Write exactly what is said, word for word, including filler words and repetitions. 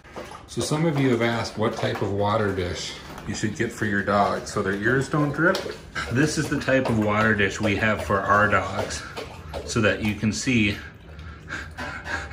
So some of you have asked what type of water dish you should get for your dog so their ears don't drip. This is the type of water dish we have for our dogs so that you can see